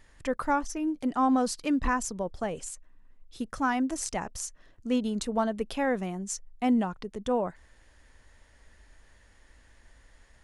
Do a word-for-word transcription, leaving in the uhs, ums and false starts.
After crossing an almost impassable place, he climbed the steps leading to one of the caravans and knocked at the door.